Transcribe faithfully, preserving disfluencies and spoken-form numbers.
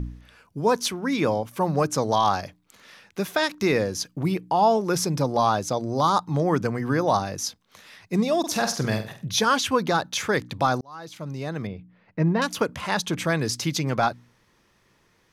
What's real from what's a lie? The fact is, we all listen to lies a lot more than we realize. In the Old Testament, Joshua got tricked by lies from the enemy, and that's what Pastor Trent is teaching about